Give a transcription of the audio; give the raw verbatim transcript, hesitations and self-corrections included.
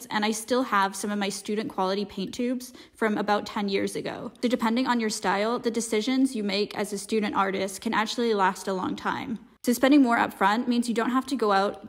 and I still have some of my student quality paint tubes from about ten years ago. So depending on your style, the decisions you make as a student artist can actually last a long time. So spending more upfront means you don't have to go out